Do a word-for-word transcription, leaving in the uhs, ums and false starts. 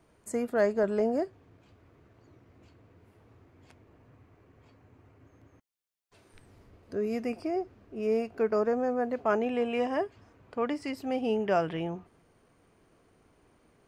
से ही फ्राई कर लेंगे। तो ये देखिए, ये कटोरे में मैंने पानी ले लिया है, थोड़ी सी इसमें हींग डाल रही हूँ।